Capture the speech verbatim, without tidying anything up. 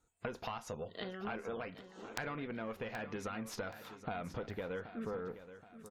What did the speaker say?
It's possible. I don't, I, like, I don't even know if they had design stuff um, put together for